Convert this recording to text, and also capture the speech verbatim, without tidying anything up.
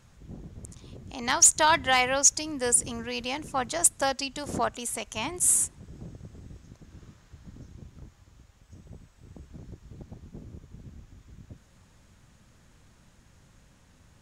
And now start dry roasting this ingredient for just thirty to forty seconds.